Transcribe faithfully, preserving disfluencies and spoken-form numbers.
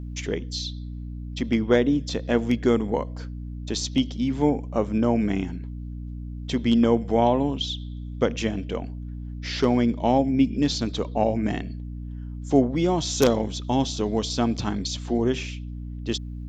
straits, to be ready to every good work, to speak evil of no man, to be no brawlers, but gentle, showing all meekness unto all men. For we ourselves also were sometimes foolish,